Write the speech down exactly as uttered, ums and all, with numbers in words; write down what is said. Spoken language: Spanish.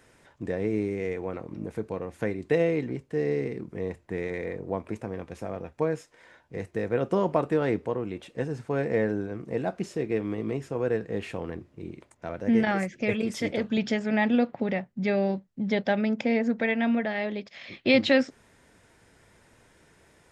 De ahí, bueno, me fui por Fairy Tail, ¿viste? Este, One Piece también lo empecé a ver después. Este, pero todo partió ahí, por Bleach. Ese fue el, el ápice que me, me hizo ver el, el shounen. Y la verdad que No, es es que Bleach, eh, exquisito. Bleach es una locura. Yo, yo también quedé súper enamorada de Bleach. Y de hecho es